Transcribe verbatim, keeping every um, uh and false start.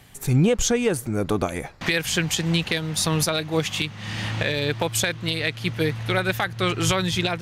Nieprzejezdne, dodaje. Pierwszym czynnikiem są zaległości poprzedniej ekipy, która de facto rządzi lat